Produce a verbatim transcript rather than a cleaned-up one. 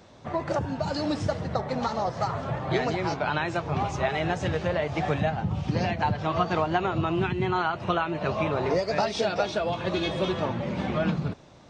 بكره من بعد يوم السبت التوكيل معنا صعب. يعني ايه؟ انا عايز افهم بس، يعني الناس اللي طلعت دي كلها طلعت علشان خاطر ولا ممنوع ان انا ادخل اعمل توكيل ولا ايه؟ يا باشا باشا واحد اللي اتظبط اهو.